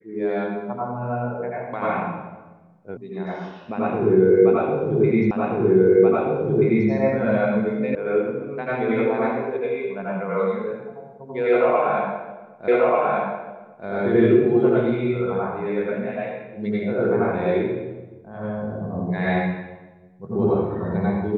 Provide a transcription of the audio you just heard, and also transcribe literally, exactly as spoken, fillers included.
thì thăm các bạn thì bạn thử bạn thử đi bạn thử bạn thử đi xem mình nên lớn đang nhiều điều hay cái đấy là rồi không nhớ rõ là nhớ rõ là từ lúc cũ là đi làm thì vẫn như này mình ở làm đấy một ngày một buổi một ngày